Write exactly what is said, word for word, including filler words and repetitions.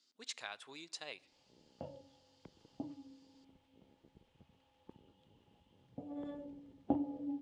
Which cat will you take?